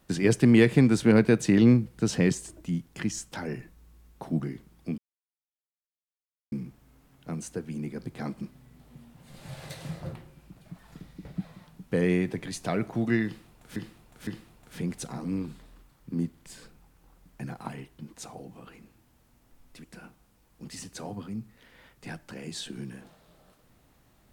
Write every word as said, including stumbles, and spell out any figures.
Das erste Märchen, das wir heute erzählen, das heißt die Kristallkugel. Und eines der weniger bekannten. Bei der Kristallkugel fängt es an mit einer alten Zauberin. Und diese Zauberin, die hat drei Söhne.